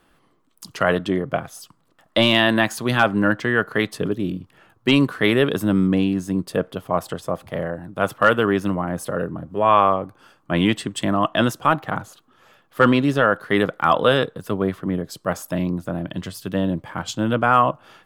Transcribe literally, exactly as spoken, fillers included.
try to do your best. And next we have nurture your creativity. Being creative is an amazing tip to foster self-care. That's part of the reason why I started my blog, my YouTube channel, and this podcast. For me, these are a creative outlet. It's a way for me to express things that I'm interested in and passionate about